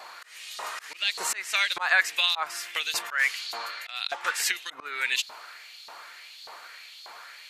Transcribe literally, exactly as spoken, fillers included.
Would like to say sorry to my ex-boss for this prank. Uh, I put super glue in his